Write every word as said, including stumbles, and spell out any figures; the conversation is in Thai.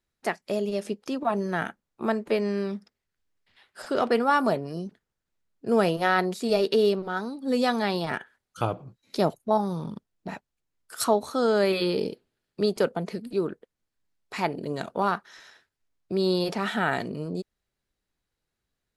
จาก Area ห้าสิบเอ็ด น่ะ มันเป็น คือเอาเป็นว่าเหมือนหน่วยงาน ซี ไอ เอ มั้งหรือยังไงอ่ะ ครับ เกี่ยวข้องแบบเขาเคยมีจดบันทึกอยู่แผ่นหนึ่งอะว่า มีทหาร